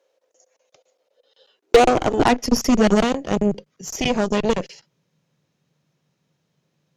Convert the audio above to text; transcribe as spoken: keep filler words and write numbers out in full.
Well, I'd like to see the land and see how they live.